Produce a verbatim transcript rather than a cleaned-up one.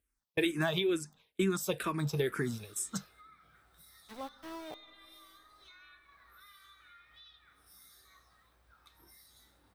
that he, that he was he was succumbing to their craziness. What?